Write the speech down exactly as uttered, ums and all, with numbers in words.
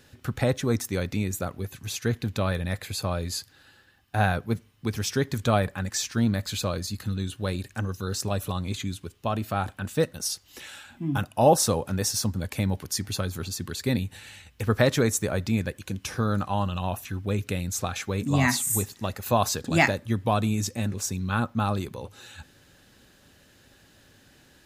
perpetuates the ideas that with restrictive diet and exercise, uh, with with restrictive diet and extreme exercise, you can lose weight and reverse lifelong issues with body fat and fitness. Mm. And also, and this is something that came up with Supersize versus Super Skinny, it perpetuates the idea that you can turn on and off your weight gain slash weight loss yes. with like a faucet, like yeah. that your body is endlessly ma- malleable.